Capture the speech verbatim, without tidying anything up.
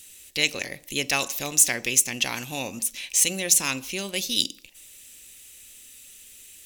Diggler, the adult film star based on John Holmes, sing their song Feel the Heat.